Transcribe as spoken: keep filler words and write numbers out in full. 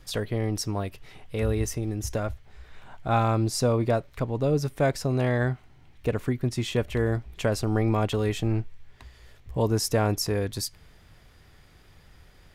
start hearing some like aliasing and stuff. Um, so we got a couple of those effects on there. Get a frequency shifter, try some ring modulation, pull this down to just